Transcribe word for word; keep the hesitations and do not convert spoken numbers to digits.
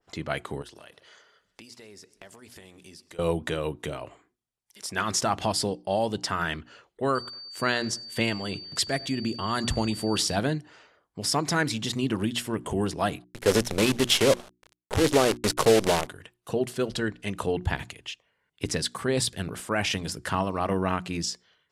to you by Coors Light. These days, everything is go, go, go. It's nonstop hustle all the time. Work, friends, family expect you to be on twenty-four seven. Well, sometimes you just need to reach for a Coors Light because it's made to chill. Coors Light is cold lagered, cold filtered, and cold packaged. It's as crisp and refreshing as the Colorado Rockies.